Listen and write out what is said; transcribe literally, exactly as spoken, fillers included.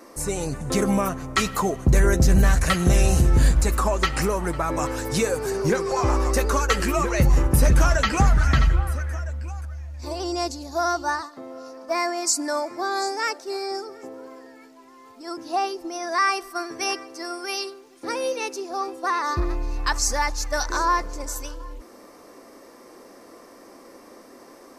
Sing girma iko daraja naka ne. Take all the glory, Baba. Yeah, yeah. Take all the glory. Take all the glory. Hey, Jehovah, there is no one like you. You gave me life and victory. Hey, Jehovah, I've searched the earth and sea.